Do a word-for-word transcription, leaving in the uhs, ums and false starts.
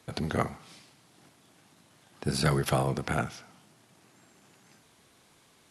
let them go. This is how we follow the path.